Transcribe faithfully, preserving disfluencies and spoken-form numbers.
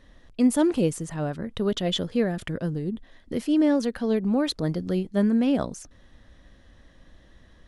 In some cases, however, to which I shall hereafter allude, the females are colored more splendidly than the males.